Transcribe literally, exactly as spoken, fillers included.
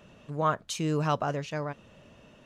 want to help other showrunners